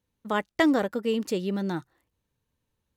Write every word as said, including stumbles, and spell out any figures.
വട്ടം കറക്കുകയും ചെയ്യുമെന്നാ.